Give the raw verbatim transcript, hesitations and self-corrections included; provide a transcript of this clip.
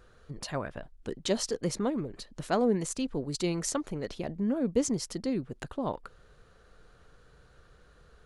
However, but just at this moment, the fellow in the steeple was doing something that he had no business to do with the clock.